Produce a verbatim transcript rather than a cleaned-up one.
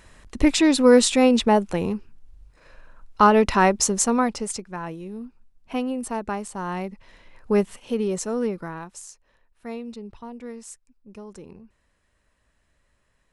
The pictures were a strange medley. Otter types of some artistic value, hanging side by side with hideous oleographs, framed in ponderous gilding.